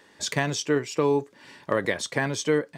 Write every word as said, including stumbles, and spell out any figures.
canister stove or a gas canister,